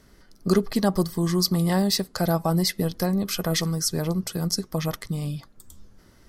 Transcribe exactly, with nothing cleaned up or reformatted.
Grupki na podwórzu zmieniają się w karawany śmiertelnie przerażonych zwierząt czujących pożar kniei.